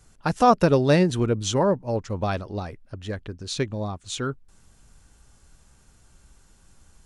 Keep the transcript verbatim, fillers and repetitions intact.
"I thought that a lens would absorb ultraviolet light," objected the signal officer.